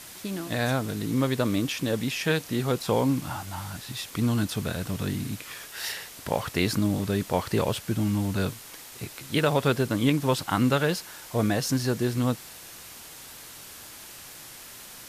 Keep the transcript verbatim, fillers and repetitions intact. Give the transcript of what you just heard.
Kino. Ja, weil ich immer wieder Menschen erwische, die halt sagen, ah, nein, ich bin noch nicht so weit oder ich, ich brauche das noch oder ich brauche die Ausbildung noch. Oder jeder hat halt dann irgendwas anderes, aber meistens ist ja das nur